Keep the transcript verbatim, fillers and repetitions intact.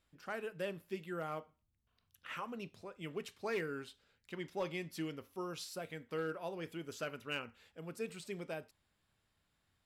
try to then figure out how many, play, you know, which players can we plug into in the first, second, third, all the way through the seventh round. And what's interesting with that